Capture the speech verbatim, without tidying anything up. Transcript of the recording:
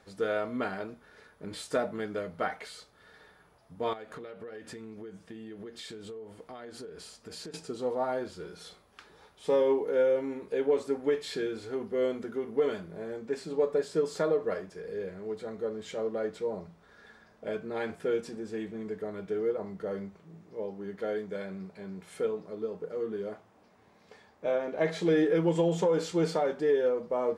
their man and stab them in their backs by collaborating with the witches of Isis, the sisters of Isis. So um, it was the witches who burned the good women, and this is what they still celebrate here, which I'm going to show later on. At nine thirty this evening they're going to do it. I'm going, well, we're going then and film a little bit earlier. And actually it was also a Swiss idea about